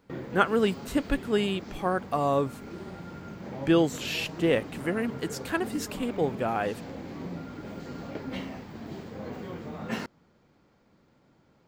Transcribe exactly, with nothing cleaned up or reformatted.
Not really typically part of Bill's shtick. Very, it's kind of his cable guy.